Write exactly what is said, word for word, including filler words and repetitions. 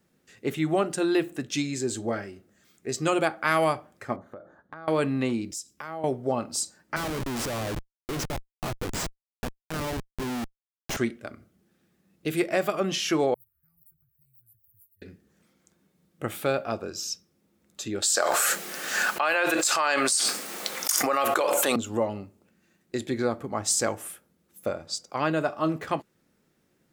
If you want to live the Jesus way, it's not about our comfort, our needs, our wants, our desires. It's about others and how we treat them. If you're ever unsure, prefer others to yourself. I know the times when I've got things wrong is because I put myself first. I know that uncomfortable